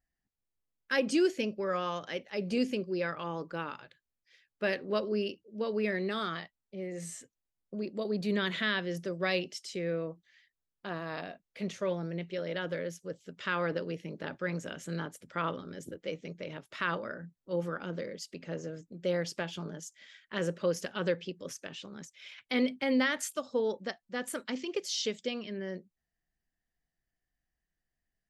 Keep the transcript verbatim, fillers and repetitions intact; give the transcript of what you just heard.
I do think we're all, I, I do think we are all God, but what we, what we are not is, we, what we do not have is the right to uh, control and manipulate others with the power that we think that brings us. And that's the problem, is that they think they have power over others because of their specialness, as opposed to other people's specialness. And, and that's the whole, that that's, some, I think it's shifting in the